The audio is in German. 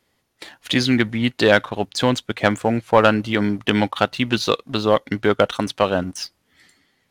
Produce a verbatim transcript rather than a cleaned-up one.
Auf diesem Gebiet der Korruptionsbekämpfung fordern die um Demokratie besorgten Bürger Transparenz.